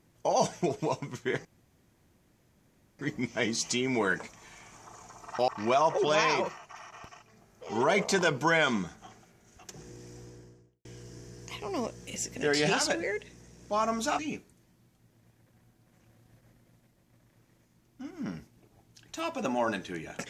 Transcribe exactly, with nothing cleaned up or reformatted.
Oh, well, very, very nice teamwork. Oh, well played. Oh, wow. Right to the brim. I don't know. Is it going to taste weird? Bottoms up. Hmm. Top of the morning to you.